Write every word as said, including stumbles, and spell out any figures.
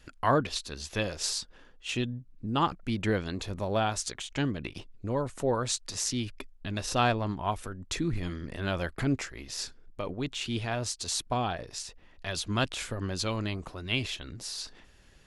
artist as this should not be driven to the last extremity, nor forced to seek an asylum offered to him in other countries, but which he has despised, as much from his own inclinations